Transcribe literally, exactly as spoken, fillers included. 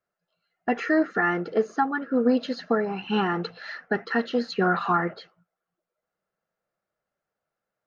A true friend is someone who reaches for your hand but touches your heart.